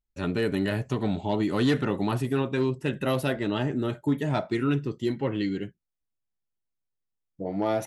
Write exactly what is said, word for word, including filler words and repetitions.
Interesante que tengas esto como hobby. Oye, pero ¿cómo así que no te gusta el trap? O sea, que no, es- no escuchas a Pirlo en tus tiempos libres. ¿Cómo